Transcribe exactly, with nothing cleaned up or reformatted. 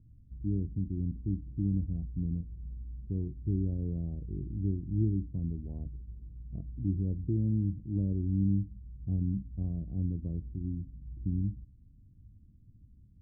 Here I think they improved two and a half minutes. So they are uh, they're really fun to watch. Uh, we have Danny Latterini on uh, on the varsity team.